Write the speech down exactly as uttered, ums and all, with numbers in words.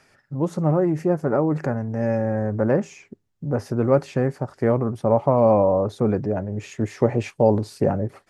بص، انا رايي فيها في الاول كان ان بلاش. بس دلوقتي شايفها اختيار بصراحه سوليد، يعني مش مش وحش خالص يعني.